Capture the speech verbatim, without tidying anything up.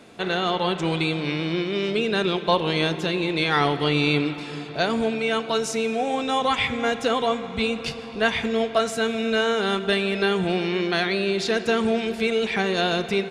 على رجل من القريتين عظيم أهم يقسمون رحمة ربك نحن قسمنا بينهم معيشتهم في الحياة